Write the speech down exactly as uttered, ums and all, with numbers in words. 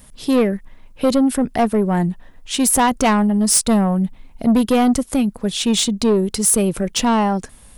Here, hidden from everyone, she sat down on a stone and began to think what she should do to save her child.